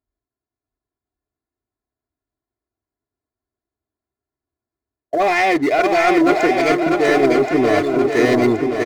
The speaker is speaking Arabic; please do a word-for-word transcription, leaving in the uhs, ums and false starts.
اه عادي ارجع اعمل نفس الحاجات دي تاني، ممكن اسكت تاني.